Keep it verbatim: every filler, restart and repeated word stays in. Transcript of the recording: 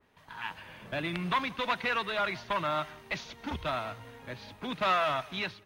El indómito vaquero de Arizona, Esputa, Esputa y Esputa.